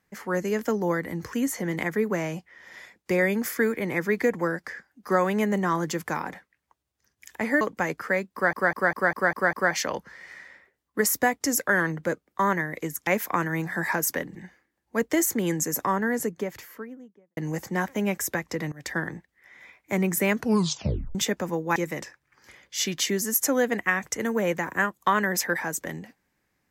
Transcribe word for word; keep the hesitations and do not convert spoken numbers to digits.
worthy of the Lord and please him in every way, bearing fruit in every good work, growing in the knowledge of God. I heard by Craig Groeschel, respect is earned, but honor is wife honoring her husband. What this means is honor is a gift freely given with nothing expected in return. An example is the relationship of a wife given. She chooses to live and act in a way that honors her husband.